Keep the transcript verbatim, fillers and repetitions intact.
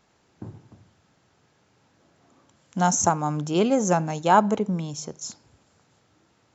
на самом деле за ноябрь месяц